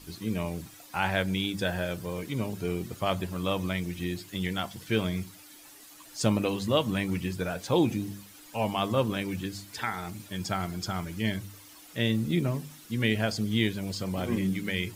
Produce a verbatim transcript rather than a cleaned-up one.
you know, I have needs. I have, uh, you know, the, the five different love languages, and you're not fulfilling some of those love languages that I told you are my love languages time and time and time again. And, you know, you may have some years in with somebody mm. and you may